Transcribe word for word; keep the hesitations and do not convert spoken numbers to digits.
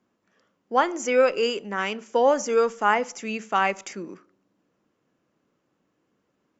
one zero eight nine four zero five three five two